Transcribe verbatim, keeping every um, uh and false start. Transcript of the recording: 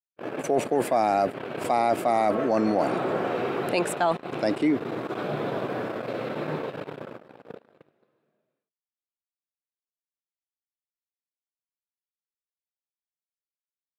four four five, five five one one. Thanks, Bill. Thank you.